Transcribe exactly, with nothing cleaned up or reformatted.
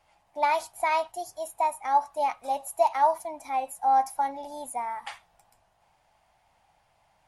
Gleichzeitig ist das auch der letzte Aufenthaltsort von Lisa.